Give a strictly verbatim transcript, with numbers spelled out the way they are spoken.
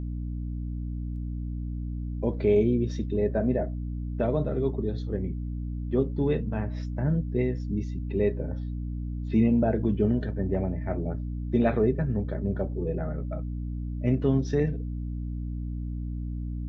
Ok, bicicleta. Mira, te voy a contar algo curioso sobre mí. Yo tuve bastantes bicicletas. Sin embargo, yo nunca aprendí a manejarlas. Sin las rueditas nunca, nunca pude, la verdad. Entonces,